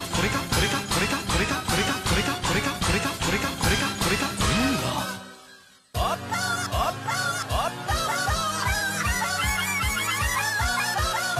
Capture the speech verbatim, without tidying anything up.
これかこれかこれかこれかこれかこれかこれかこれかこれかこれかこれかこれなんだ。あったあったあった